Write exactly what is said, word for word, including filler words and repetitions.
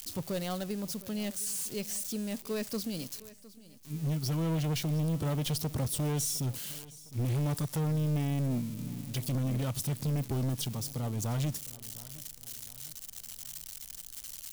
spokojený, ale nevím moc úplně, jak, jak s tím, jako, jak to změnit. Mě zaujalo, že vaše umění právě často pracuje s nehmatatelnými, řekněme někdy abstraktními pojmy, třeba právě zážitky.